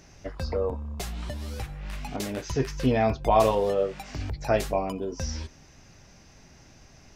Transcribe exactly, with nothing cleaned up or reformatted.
So, I mean, a sixteen ounce bottle of Titebond is